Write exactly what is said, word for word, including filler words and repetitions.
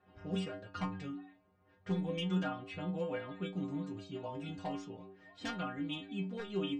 普选的抗争。中国民主党全国委员会共同主席王军涛说，香港人民一波又一